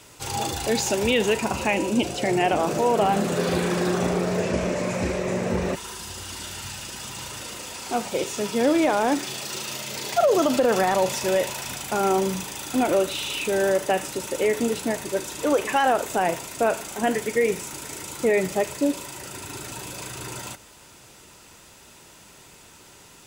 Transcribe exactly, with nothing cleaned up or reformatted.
Oh, there's some music. Oh, I need to turn that off. Hold on. Okay, so here we are. Got a little bit of rattle to it. Um, I'm not really sure if that's just the air conditioner because it's really hot outside. It's about one hundred degrees here in Texas.